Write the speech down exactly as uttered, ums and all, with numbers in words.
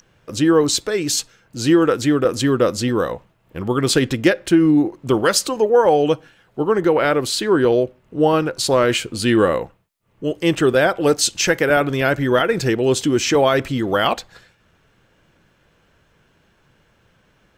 zero space zero dot zero dot zero dot zero. And we're going to say to get to the rest of the world, we're going to go out of serial one slash zero. We'll enter that. Let's check it out in the I P routing table. Let's do a show I P route.